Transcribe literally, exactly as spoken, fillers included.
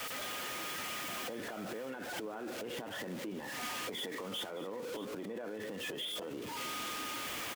El campeón actual es Argentina, que se consagró por primera vez en su historia.